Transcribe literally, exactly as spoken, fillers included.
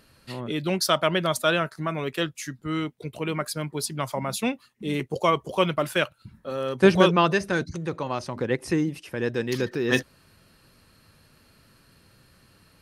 Ouais. Et donc, ça permet d'installer un climat dans lequel tu peux contrôler au maximum possible l'information. Et pourquoi, pourquoi ne pas le faire? euh, pourquoi... Je me demandais si c'était un truc de convention collective qu'il fallait donner le... Mais...